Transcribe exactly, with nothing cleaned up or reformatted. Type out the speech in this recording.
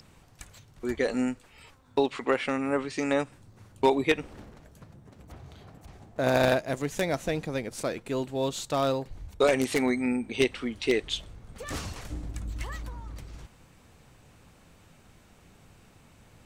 We're getting full progression and everything now. What are we hitting? Uh, everything, I think. I think it's like a Guild Wars style. But anything we can hit, we hit.